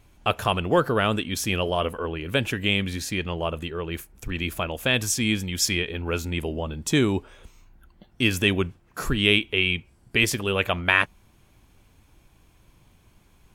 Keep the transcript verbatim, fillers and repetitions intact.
a common workaround that you see in a lot of early adventure games. You see it in a lot of the early three D Final Fantasies, and you see it in Resident Evil one and two, is they would create a basically like a map